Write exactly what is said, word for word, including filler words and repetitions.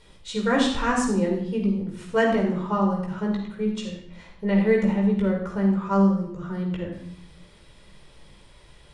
She rushed past me unheeding and fled down the hall like a hunted creature, and I heard the heavy door clang hollowly behind her.